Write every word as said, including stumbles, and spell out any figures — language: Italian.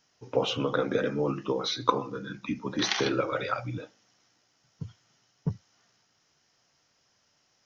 Possono cambiare molto a seconda del tipo di stella variabile.